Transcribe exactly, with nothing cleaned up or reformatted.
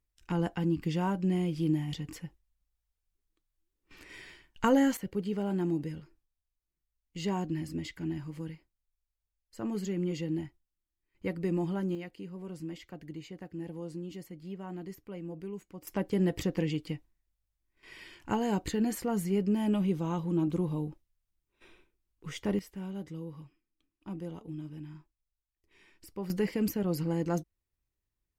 ale ani k žádné jiné řece. Alea se podívala na mobil. Žádné zmeškané hovory. Samozřejmě, že ne. Jak by mohla nějaký hovor zmeškat, když je tak nervózní, že se dívá na displej mobilu v podstatě nepřetržitě. Alea přenesla z jedné nohy váhu na druhou. Už tady stála dlouho a byla unavená. S povzdechem se rozhlédla.